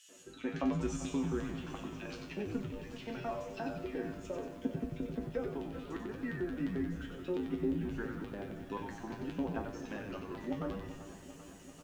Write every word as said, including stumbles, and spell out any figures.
when it comes to swoopering content. It came out last year, so yo, we're here to be based until the beginning of the books. We don't have to spend number one.